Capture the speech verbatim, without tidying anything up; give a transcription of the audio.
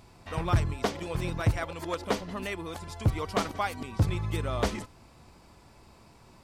Don't like me. She be doing things like having the boys come from her neighborhood to the studio trying to fight me. She need to get uh.